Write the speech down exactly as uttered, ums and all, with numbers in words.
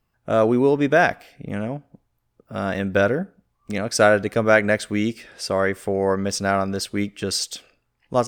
uh, we will be back, you know, uh, and better. You know, excited to come back next week. Sorry for missing out on this week. Just lots,